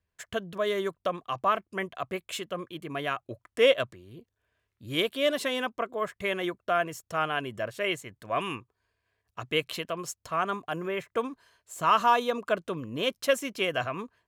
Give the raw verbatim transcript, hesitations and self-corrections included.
कक्षद्वययुक्तम् apartment अपेक्षितम् इति मया उक्ते अपि एकेन शयनप्रकोष्ठेन युक्तानि स्थानानि दर्शयसि त्वम्, अपेक्षितं स्थानम् अन्वेष्टुं साहाय्यं कर्तुं नेच्छसि चेदहं निराशः अस्मि।